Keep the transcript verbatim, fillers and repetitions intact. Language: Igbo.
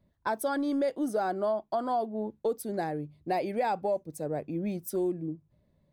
atọ n'ime ụzọ anọ ọnụọgụ otu narị na iri abụọ pụtara iri itoolu.